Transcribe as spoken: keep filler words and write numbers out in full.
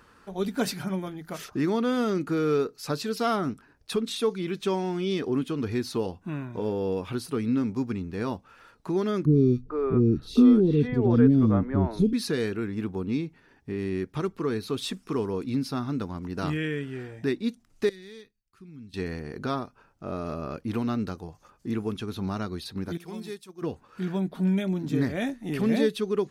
어디까지 가는 겁니까? 이거는 그 사실상 정치적 일정이 어느 정도 해서 음. 어, 할 수도 있는 부분인데요. 그거는 그, 그, 그 시월에 들어가면 그 소비세를 일본이 팔 퍼센트에서 십 퍼센트로 인상한다고 합니다. 예, 예. 네, 이때 그 문제가 어, 일어난다고 일본 쪽에서 말하고 있습니다. 일본, 경제적으로 일본 국내 문제, 네, 예. 경제적으로